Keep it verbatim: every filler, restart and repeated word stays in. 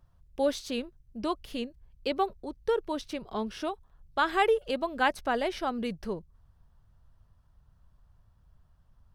পশ্চিম, দক্ষিণ এবং উত্তর পশ্চিম অংশ পাহাড়ি এবং গাছপালায় সমৃদ্ধ।